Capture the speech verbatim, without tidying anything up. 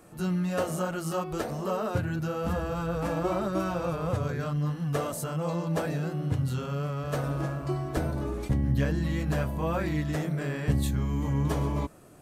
Yazar zabıtlarda yanımda sen olmayınca, gel yine faili meçhul.